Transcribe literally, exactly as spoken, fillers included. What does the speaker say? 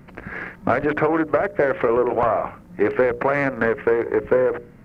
I just hold it back there for a little while. If they're playing, if they if they're